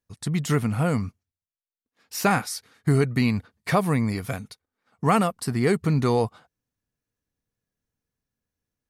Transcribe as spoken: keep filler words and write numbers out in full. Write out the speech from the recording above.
to be driven home. Sass, who had been covering the event, ran up to the open door